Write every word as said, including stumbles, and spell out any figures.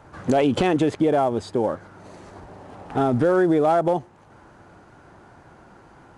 that you can't just get out of the store. Uh, very reliable.